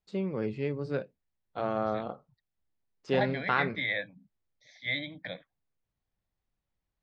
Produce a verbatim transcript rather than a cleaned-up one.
进委屈不是，呃，它有一点煎蛋，点谐音梗。